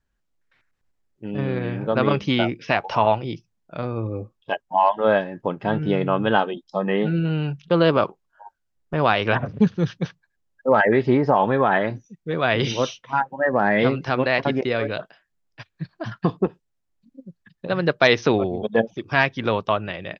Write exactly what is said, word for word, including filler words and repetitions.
อืเออมก็มีแล้วบางทีแบบแสบท้องอีกเออแสบท้องด้วยผลอืข้างเคียงนอนไม่หลัมบอีกตอนนี้อืมก็เลยแบบไม่ไหวอีกแล้ว ไม่ไหววิธีที่สองไม่ไหว ไม่ไหวงดข้าวก็ไม่ไหวทำงดทำได้อาทิตย์ข้าวเย็นเดียวอีกแล้วก็ไม่ไหว แล้วมันจะไปสู่ วันนี้เหมือนเดิมสิบห้ากิโลตอนไหนเนี่ย